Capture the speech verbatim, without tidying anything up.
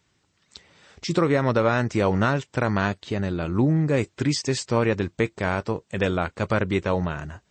Ci troviamo davanti a un'altra macchia nella lunga e triste storia del peccato e della caparbietà umana.